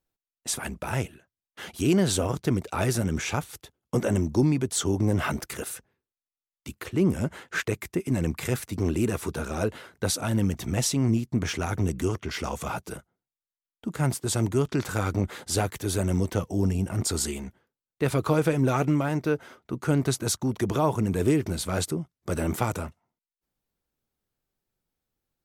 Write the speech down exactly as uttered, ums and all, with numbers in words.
Es war ein Beil, jene Sorte mit eisernem Schaft und einem gummibezogenen Handgriff. Die Klinge steckte in einem kräftigen Lederfutteral, das eine mit Messingnieten beschlagene Gürtelschlaufe hatte. »Du kannst es am Gürtel tragen«, sagte seine Mutter, ohne ihn anzusehen. »Der Verkäufer im Laden meinte, du könntest es gut gebrauchen in der Wildnis, weißt du, bei deinem Vater.«